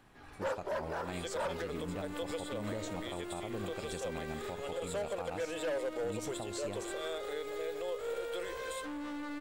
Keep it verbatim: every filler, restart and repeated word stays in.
Wisata Awana yang sengaja diundang Forkopimda Sumatera Utara dan bekerja sama dengan Forkopimda Palas, ini setahu siang